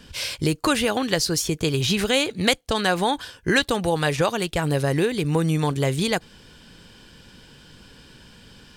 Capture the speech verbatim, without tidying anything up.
Les co-gérants de la société Les Givrés mettent en avant le tambour-major, les carnavaleux, les monuments de la ville.